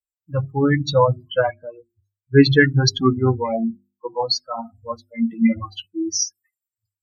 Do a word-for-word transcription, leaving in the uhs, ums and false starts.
The poet George Trakl visited the studio while Kokoschka was painting a masterpiece.